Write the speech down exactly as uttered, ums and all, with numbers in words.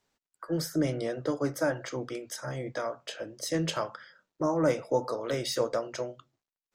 公司每年都会赞助并参与到成千场猫类或狗类秀当中。